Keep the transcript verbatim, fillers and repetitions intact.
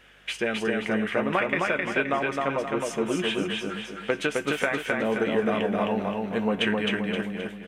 understand where you're coming from. And like I said, we didn't always come up with solutions, but just the fact to know that you're not alone in what you're doing.